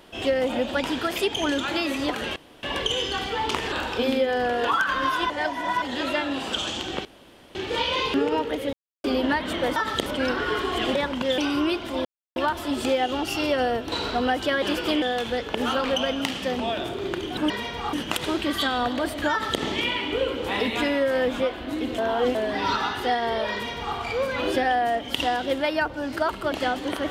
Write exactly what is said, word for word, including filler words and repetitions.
Je le pratique aussi pour le plaisir. Et euh, aussi là où je fais des amis. Mon moment préféré c'est les matchs parce que je regarde de limite pour voir si j'ai avancé euh, dans ma carrière, tester le, le joueur de badminton. Je trouve que c'est un beau sport et que, euh, et que euh, ça, ça, ça réveille un peu le corps quand tu es un peu fatigué.